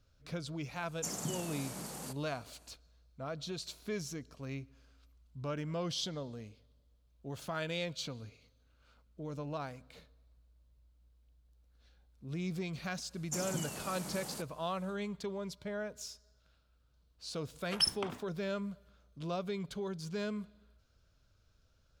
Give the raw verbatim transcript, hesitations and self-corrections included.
because we haven't fully left, not just physically, but emotionally or financially or the like. Leaving has to be done in the context of honoring to one's parents, so thankful for them, loving towards them,